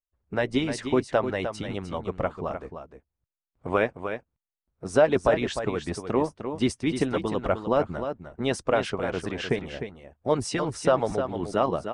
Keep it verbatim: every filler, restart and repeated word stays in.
надеясь хоть там найти немного прохлады. В. В зале парижского бистро действительно было прохладно, не спрашивая разрешения. Он сел в самом углу зала,